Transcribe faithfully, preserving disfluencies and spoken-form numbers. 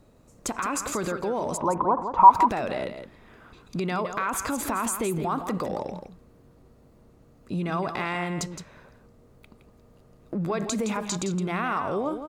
to ask for their goals. Like, let's talk about it. You know, ask how fast they want the goal. You know, and what do they have to do now